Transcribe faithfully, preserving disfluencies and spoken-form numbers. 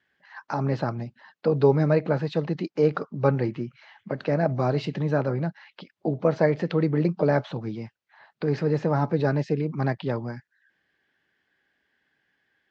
आमने-सामने। तो दो में हमारी क्लासेस चलती थी, एक बन रही थी। बट क्या है ना, बारिश इतनी ज़्यादा हुई ना कि ऊपर साइड से थोड़ी बिल्डिंग कोलैप्स हो गई है। तो इस वजह से वहाँ पे जाने से लिए मना किया हुआ है।